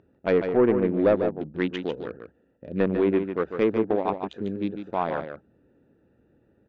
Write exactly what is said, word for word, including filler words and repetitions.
I accordingly leveled the breech loader, and then waited for a favorable opportunity to fire.